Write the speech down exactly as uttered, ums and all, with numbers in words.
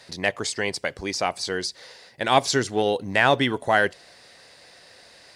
neck restraints by police officers, and officers will now be required